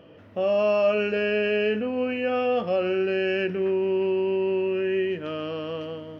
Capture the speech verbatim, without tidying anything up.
Alleluia, Alleluia.